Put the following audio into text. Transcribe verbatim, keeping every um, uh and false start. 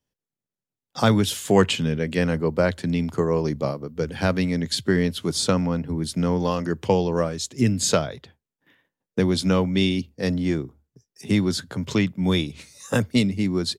I was fortunate. Again, I go back to Neem Karoli Baba, but having an experience with someone who was no longer polarized inside. There was no me and you. He was a complete mui. I mean, he was